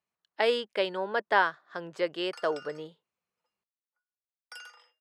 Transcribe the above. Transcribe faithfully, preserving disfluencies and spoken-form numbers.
ꯑꯩ ꯀꯩꯅꯣꯝꯃꯇ ꯍꯪꯖꯒꯦ ꯇꯧꯕꯅꯤ꯫